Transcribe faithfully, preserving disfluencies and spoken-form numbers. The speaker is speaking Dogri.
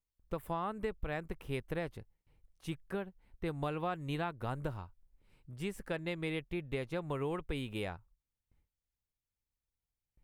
तफान दे परैंत्त खेतरै च चिक्कड़ ते मलबा निरा गंद हा, जिस कन्नै मेरे ढिड्डै च मरोड़ पेई गेआ।